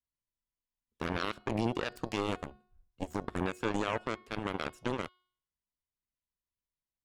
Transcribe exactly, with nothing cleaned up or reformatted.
Danach beginnt er zu gären. Diese Brennnesseljauche kann man als Dünger